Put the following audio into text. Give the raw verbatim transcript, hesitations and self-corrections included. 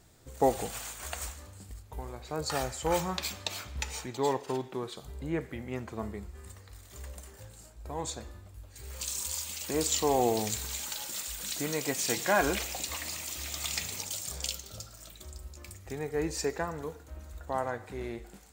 poco con la salsa de soja y todos los productos de sal y el pimiento también. Entonces eso tiene que secar, tiene que ir secando para que